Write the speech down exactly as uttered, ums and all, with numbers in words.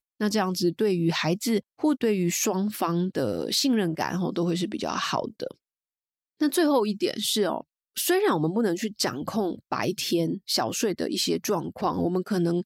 那这样子对于孩子或对于双方的信任感都会是比较好的。那最后一点是哦，虽然我们不能去掌控白天小睡的一些状况，我们可能